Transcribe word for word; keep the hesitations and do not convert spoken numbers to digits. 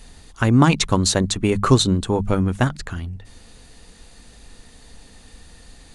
I might consent to be a cousin to a poem of that kind.